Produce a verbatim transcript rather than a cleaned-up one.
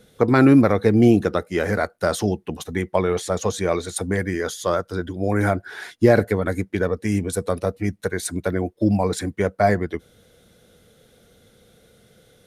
Mä en ymmärrä oikein, minkä takia herättää suuttumusta niin paljon jossain sosiaalisessa mediassa, että se on ihan järkevänäkin pitävät ihmiset antaa Twitterissä mitä niin kummallisimpia päivityksiä.